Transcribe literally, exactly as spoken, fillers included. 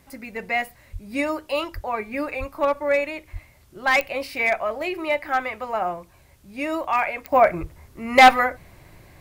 to be the best you Incorporated or you Incorporated. Like and share or leave me a comment below. You are important. Never